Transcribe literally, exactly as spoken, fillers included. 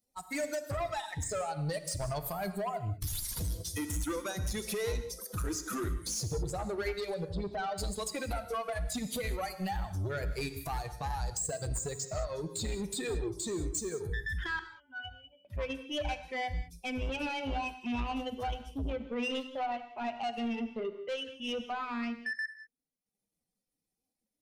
A few of the throwbacks are on Mix one oh five point one. It's Throwback two K with Chris Cruz. If it was on the radio in the two thousands, let's get it on Throwback two K right now. We're at eight five five, seven six zero, two two two two. Hi, my name is Tracy Ecker, and me and my mom would like to hear Bring Me to Life by Evanescence. Thank you. Bye.